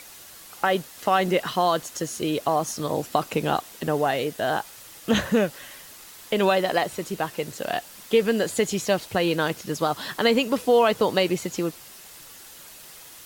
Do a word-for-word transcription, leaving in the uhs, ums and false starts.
I find it hard to see Arsenal fucking up in a way that in a way that lets City back into it, given that City still have to play United as well. And I think before I thought maybe City would